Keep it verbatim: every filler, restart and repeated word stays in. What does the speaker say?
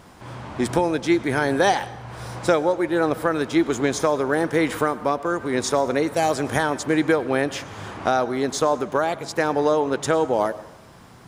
He's pulling the Jeep behind that. So what we did on the front of the Jeep was we installed the Rampage front bumper, we installed an eight thousand pound Smittybilt winch, uh, we installed the brackets down below in the tow bar,